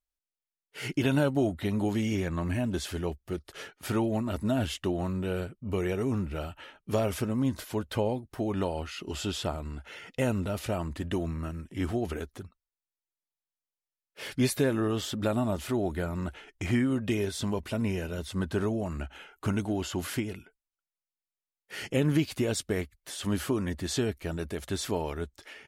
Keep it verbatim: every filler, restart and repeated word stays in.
I den här boken går vi igenom händelseförloppet från att närstående börjar undra varför de inte får tag på Lars och Susanne ända fram till domen i hovrätten. Vi ställer oss bland annat frågan hur det som var planerat som ett rån kunde gå så fel. En viktig aspekt som vi funnit i sökandet efter svaret